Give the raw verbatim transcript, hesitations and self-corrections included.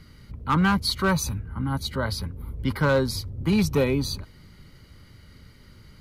I'm not stressing. I'm not stressing because these days